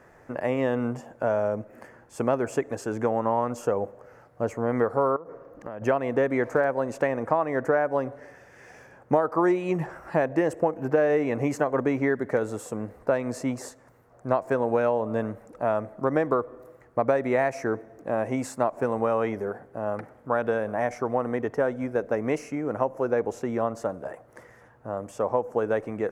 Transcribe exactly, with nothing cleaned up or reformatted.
and uh, some other sicknesses going on. So let's remember her. Uh, Johnny and Debbie are traveling. Stan and Connie are traveling. Mark Reed had a dentist appointment today, and he's not going to be here because of some things. He's not feeling well. And then um, remember, my baby Asher, uh, he's not feeling well either. Um, Miranda and Asher wanted me to tell you that they miss you, and hopefully they will see you on Sunday. Um, so hopefully they can get